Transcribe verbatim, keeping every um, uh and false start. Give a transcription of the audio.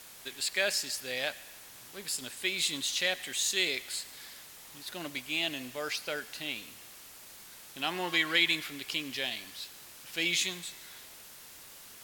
that discusses that. I believe it's in Ephesians chapter six. It's going to begin in verse thirteen. And I'm going to be reading from the King James. Ephesians